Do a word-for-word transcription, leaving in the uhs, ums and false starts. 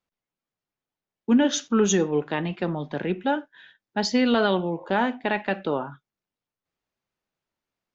Una explosió volcànica molt terrible va ser la del volcà Krakatoa.